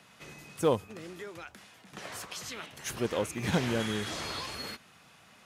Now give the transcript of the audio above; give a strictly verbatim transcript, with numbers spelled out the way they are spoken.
So. Sprit ausgegangen, ja nee.